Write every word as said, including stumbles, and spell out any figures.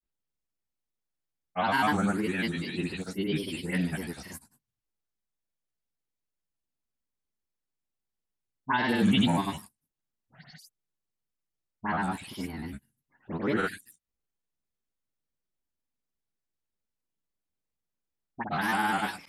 Ah, bueno, sí, sí, sí, sí, eso sí, sí, sí. Ah, del mismo. Ah, genial. Pero, ah,